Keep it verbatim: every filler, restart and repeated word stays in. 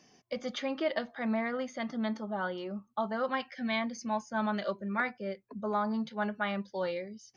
It's a trinket of primarily sentimental value, although it might command a small sum on the open market, belonging to one of my employers.